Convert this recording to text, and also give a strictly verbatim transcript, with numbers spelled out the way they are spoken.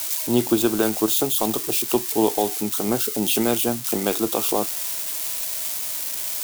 Ни күзе белән күрсен, сандык эче туп-тулы алтын-көмеш, энҗе-мәрҗән, кыйммәтле ташлар.